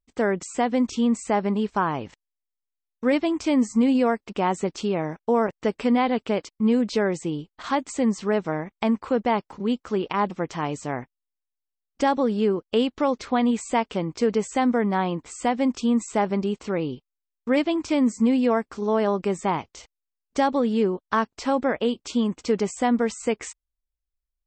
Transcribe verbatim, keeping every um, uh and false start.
third seventeen seventy-five. Rivington's New York Gazetteer, or, the Connecticut, New Jersey, Hudson's River, and Quebec Weekly Advertiser. W. April twenty-second to December ninth seventeen seventy-three. Rivington's New York Loyal Gazette. W. October eighteenth to December sixth